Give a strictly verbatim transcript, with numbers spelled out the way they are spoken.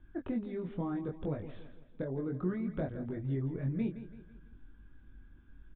Where can you find a place that will agree better with you and me?